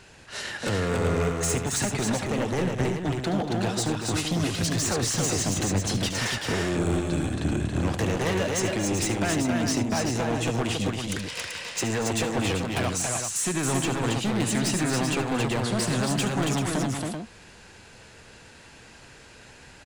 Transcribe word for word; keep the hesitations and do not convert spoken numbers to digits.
Euh, c'est pour ça que Mortel Adèle plaît autant aux garçons qu'aux filles, parce que ça aussi c'est symptomatique euh, de, de, de Mortel Adèle, c'est que c'est pas, c'est pas des aventures pour les filles. C'est des aventures pour les jeunes. Alors, c'est des aventures pour les filles, mais c'est aussi des aventures pour les garçons, c'est des aventures pour les enfants.